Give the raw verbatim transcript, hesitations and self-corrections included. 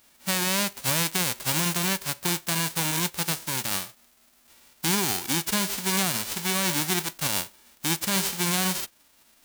해외에 저에게 검은 돈을 갖고 있다는 소문이 퍼졌습니다. 이후 이천십이 년 십이월 육일부터 이천십이 년